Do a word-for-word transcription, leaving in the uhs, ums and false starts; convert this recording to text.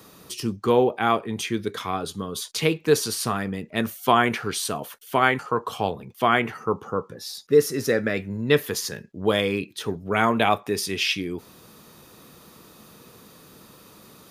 to go out into the cosmos, take this assignment, and find herself, find her calling, find her purpose. This is a magnificent way to round out this issue.